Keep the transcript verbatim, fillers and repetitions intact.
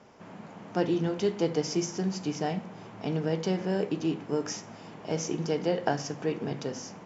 but he noted that the system's design and whether IT works as intended are separate matters